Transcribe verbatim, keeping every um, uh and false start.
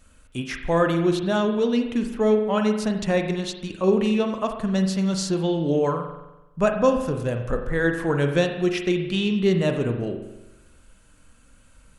Each party was now willing to throw on its antagonist the odium of commencing a civil war, but both of them prepared for an event which they deemed inevitable.